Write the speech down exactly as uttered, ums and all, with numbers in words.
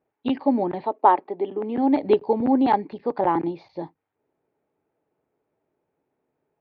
Il comune fa parte dell'Unione dei Comuni Antico Clanis.